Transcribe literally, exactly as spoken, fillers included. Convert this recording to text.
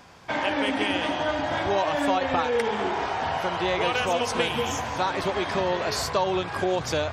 What a fight back from Diego Schwartzman. That is what we call a stolen quarter.